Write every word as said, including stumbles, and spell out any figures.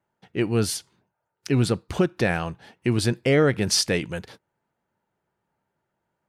It was, it was a put down. It was an arrogant statement.